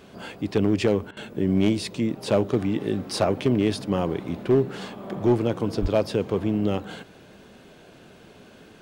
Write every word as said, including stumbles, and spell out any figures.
I ten udział miejski całkiem nie jest mały. I tu główna koncentracja powinna